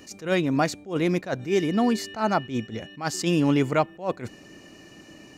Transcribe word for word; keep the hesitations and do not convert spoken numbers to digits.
estranha, mas polêmica dele não está na Bíblia, mas sim em um livro apócrifo.